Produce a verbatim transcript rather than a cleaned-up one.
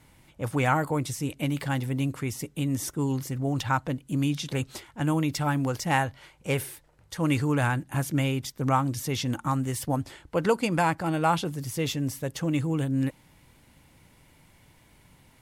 If we are going to see any kind of an increase in schools, it won't happen immediately, and only time will tell if Tony Holohan has made the wrong decision on this one. But looking back on a lot of the decisions that Tony Holohan